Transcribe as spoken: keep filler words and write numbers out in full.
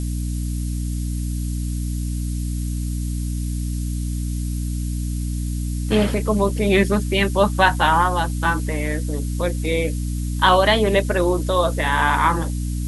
Y es que como que en esos tiempos pasaba bastante eso, porque ahora yo le pregunto, o sea, a,